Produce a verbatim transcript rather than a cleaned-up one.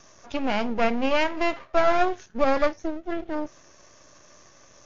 Document the Neanderthals' development